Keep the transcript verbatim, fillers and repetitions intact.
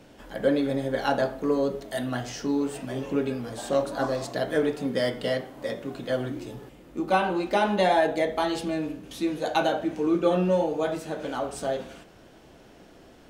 I don't even have other clothes and my shoes, my including my socks, other stuff, everything they get, they took it, everything. You can't, we can't uh, get punishment since other people. We don't know what is happening outside.